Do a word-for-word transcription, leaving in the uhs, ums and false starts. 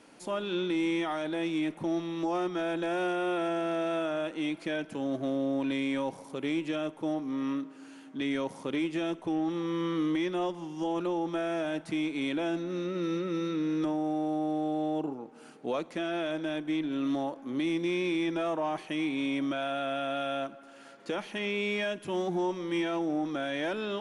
يصلي عليكم وملائكته ليخرجكم ليخرجكم من الظلمات إلى النور وكان بالمؤمنين رحيما. تحيتهم يوم يلقون